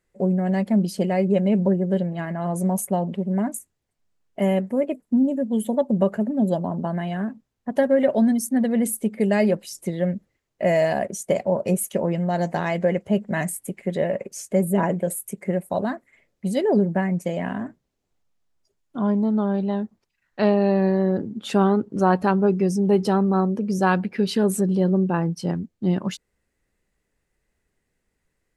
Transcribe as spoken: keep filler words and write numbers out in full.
Oyun oynarken bir şeyler yemeye bayılırım yani ağzım asla durmaz. Ee, böyle mini bir buzdolabı bakalım o zaman bana ya. Hatta böyle onun üstüne de böyle stickerler yapıştırırım. Ee, işte o eski oyunlara dair böyle Pac-Man sticker'ı, işte Zelda sticker'ı falan. Güzel olur bence ya. Aynen öyle. Ee, şu an zaten böyle gözümde canlandı. Güzel bir köşe hazırlayalım bence. Ee, o